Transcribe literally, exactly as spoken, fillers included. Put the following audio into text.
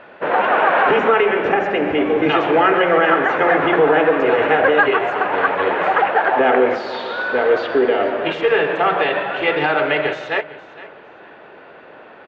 He's not even testing people. He's no. just wandering around telling people randomly they have it. That was, that was screwed up. He should have taught that kid how to make a sex.